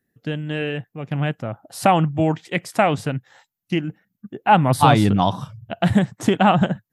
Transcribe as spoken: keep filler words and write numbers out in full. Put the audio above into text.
en, eh, vad kan de heta? Soundboard X tusen till Amazon. Einar. till,